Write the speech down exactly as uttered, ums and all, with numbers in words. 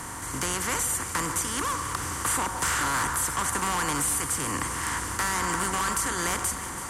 Davis and team for part of the morning sitting. And we want to let